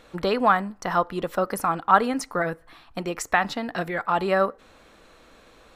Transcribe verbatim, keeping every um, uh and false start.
Day one to help you to focus on audience growth and the expansion of your audio